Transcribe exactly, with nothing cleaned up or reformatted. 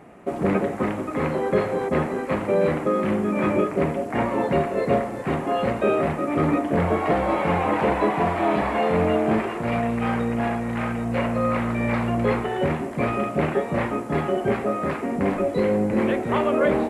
Nick Holloway